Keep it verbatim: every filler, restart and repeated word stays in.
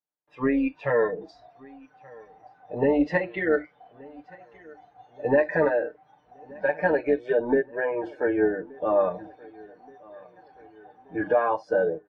three turns. Three turns. And then you take your, and then you take your, and that kind of, that kind of gives you a mid-range for your, uh, your dial setting.